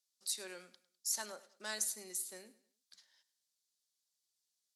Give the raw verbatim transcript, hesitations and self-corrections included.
Atıyorum sen Mersinlisin.